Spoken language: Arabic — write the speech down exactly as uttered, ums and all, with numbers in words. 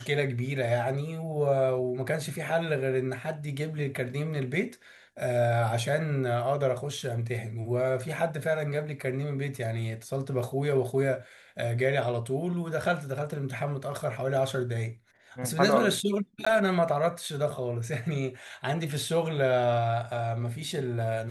مشكلة كبيرة يعني، و- وما كانش في حل غير ان حد يجيب لي الكارنيه من البيت آه، عشان اقدر اخش امتحن. وفي حد فعلا جاب لي الكارنيه من البيت، يعني اتصلت باخويا واخويا آه، جالي على طول، ودخلت دخلت الامتحان متأخر حوالي عشر دقايق. مم، بس حلو بالنسبة قوي. للشغل بقى انا ما تعرضتش ده خالص يعني. عندي في الشغل آه، آه، مفيش